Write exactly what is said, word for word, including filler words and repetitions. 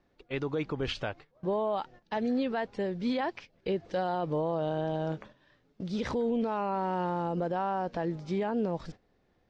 Edo gaiko bestak? Bo, amini bat biak, eta bo, uh, girouna bada taldian, hor